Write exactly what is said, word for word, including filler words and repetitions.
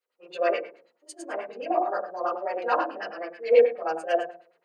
enjoy it. This is my video art blog where I document my creative process